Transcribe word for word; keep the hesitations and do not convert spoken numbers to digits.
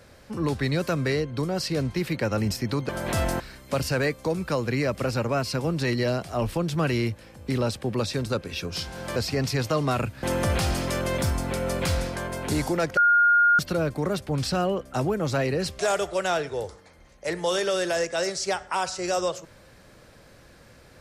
L'opinió també d'una científica de l'Institut per saber com caldria preservar, segons ella, el fons marí i les poblacions de peixos. De Ciències del Mar. I connectar el nostre corresponsal a Buenos Aires. Claro con algo. El modelo de la decadencia ha llegado a su...